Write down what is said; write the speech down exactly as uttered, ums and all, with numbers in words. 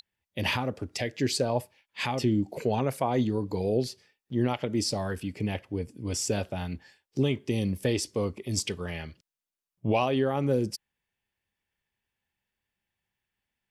and how to protect yourself, how to quantify your goals, you're not going to be sorry if you connect with, with Seth on LinkedIn, Facebook, Instagram. While you're on the